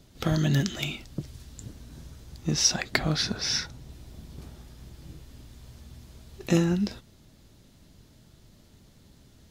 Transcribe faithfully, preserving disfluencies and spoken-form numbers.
permanently is psychosis. And